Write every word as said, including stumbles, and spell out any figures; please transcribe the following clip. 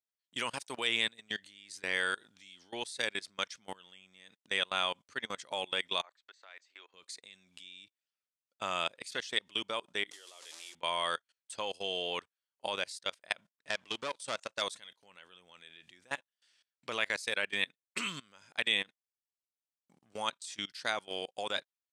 You don't have to weigh in in your gis there. The rule set is much more lenient. They allow pretty much all leg locks besides heel hooks in gi. Uh, especially at blue belt, they, you're allowed a knee bar, toe hold, all that stuff at, at blue belt. So I thought that was kind of cool, and I really wanted to do that. But like I said, I didn't, I didn't want to travel all that